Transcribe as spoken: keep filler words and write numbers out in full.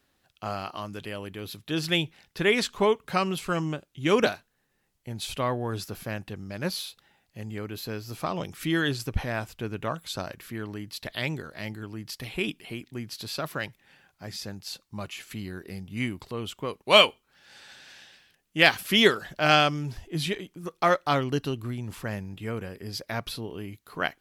uh, on the Daily Dose of Disney. Today's quote comes from Yoda in Star Wars The Phantom Menace. And Yoda says the following: fear is the path to the dark side. Fear leads to anger. Anger leads to hate. Hate leads to suffering. I sense much fear in you. Close quote. Whoa. Yeah, fear. Um, is our, our little green friend Yoda is absolutely correct.